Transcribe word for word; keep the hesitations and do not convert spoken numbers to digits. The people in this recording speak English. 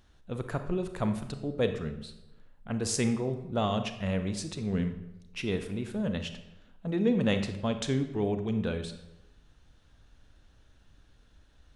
of a couple of comfortable bedrooms and a single, large, airy sitting room, cheerfully furnished and illuminated by two broad windows.